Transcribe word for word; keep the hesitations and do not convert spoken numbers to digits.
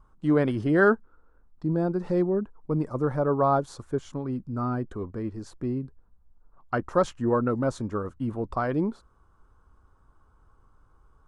You any here?" demanded Hayward, when the other had arrived sufficiently nigh to abate his speed. "I trust you are no messenger of evil tidings?"